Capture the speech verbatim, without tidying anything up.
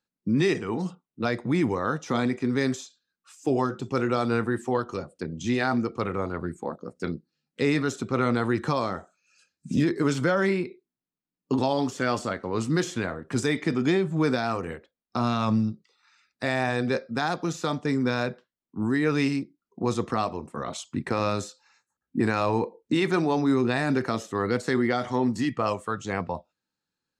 new, like we were, trying to convince Ford to put it on every forklift and G M to put it on every forklift and Avis to put it on every car. You, it was very long sales cycle. It was missionary because they could live without it. Um, and that was something that really was a problem for us because, you know, even when we would land a customer, let's say we got Home Depot, for example,